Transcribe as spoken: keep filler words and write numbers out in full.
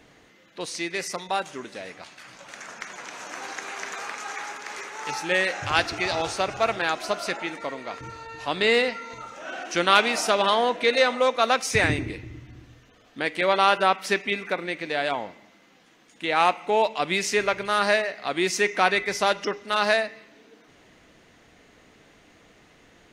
तो सीधे संवाद जुड़ जाएगा। इसलिए आज के अवसर पर मैं आप सबसे अपील करूंगा, हमें चुनावी सभाओं के लिए हम लोग अलग से आएंगे। मैं केवल आज आपसे अपील करने के लिए आया हूं कि आपको अभी से लगना है, अभी से कार्य के साथ जुटना है।